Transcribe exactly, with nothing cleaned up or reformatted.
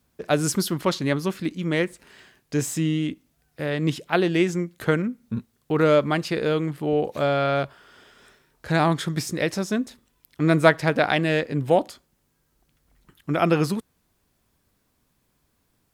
Also das müsst ihr mir vorstellen, die haben so viele E-Mails, dass sie äh, nicht alle lesen können hm. oder manche irgendwo, äh, keine Ahnung, schon ein bisschen älter sind. Und dann sagt halt der eine ein Wort und der andere sucht